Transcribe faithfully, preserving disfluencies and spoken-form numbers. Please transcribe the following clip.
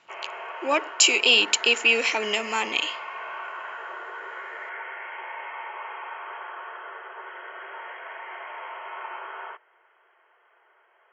What to eat if you have no money?